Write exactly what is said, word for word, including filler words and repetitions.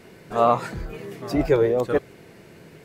हाँ ठीक है भैया, ओके।